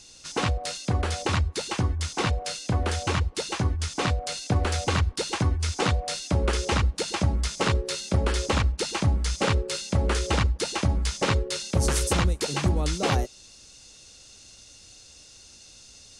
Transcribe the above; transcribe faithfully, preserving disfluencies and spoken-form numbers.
This is Atomic and you are live.